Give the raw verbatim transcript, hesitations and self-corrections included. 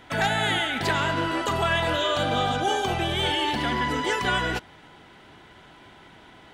嘿，战斗快乐乐无比，战士自由战士。